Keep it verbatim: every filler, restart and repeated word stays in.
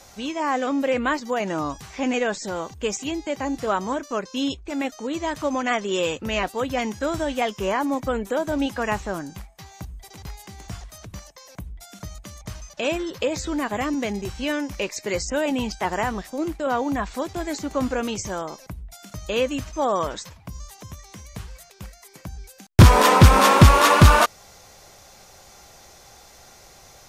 Vida al hombre más bueno, generoso, que siente tanto amor por ti, que me cuida como nadie, me apoya en todo y al que amo con todo mi corazón. Él es una gran bendición, expresó en Instagram junto a una foto de su compromiso. Edit Post.